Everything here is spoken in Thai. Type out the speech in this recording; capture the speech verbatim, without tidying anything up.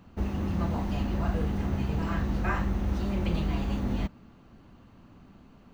มาบอกแกว่าเออทำอะไรได้บ้างใช่ป่ะที่มันเป็นยังไงอะไรอย่างเงี้ย